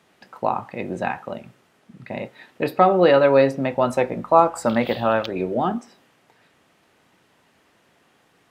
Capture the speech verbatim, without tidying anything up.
to clock exactly. Okay, there's probably other ways to make one second clock, so make it however you want.